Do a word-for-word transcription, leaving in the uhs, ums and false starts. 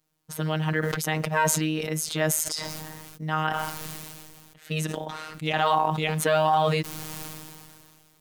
than one hundred percent capacity is just not feasible at all. Yeah. And so all of these